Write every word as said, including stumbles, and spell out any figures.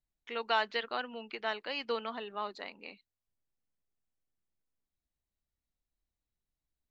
Kilo गाजर का और मूंग की दाल का, ये दोनों हलवा हो जाएंगे।